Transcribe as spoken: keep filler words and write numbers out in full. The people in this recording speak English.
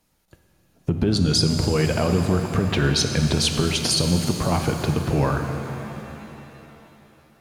The business employed out-of-work printers and dispersed some of the profit to the poor.